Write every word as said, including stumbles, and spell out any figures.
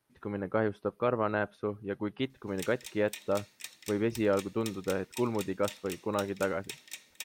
Kitkumine kahjustab karvanääpsu ja kui kitkumine katki jätta, võib esialgu tunduda, et kulmud ei kasva kunagi tagasi.